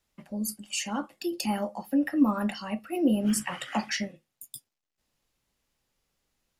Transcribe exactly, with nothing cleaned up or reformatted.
Examples with sharp detail often command high premiums at auction.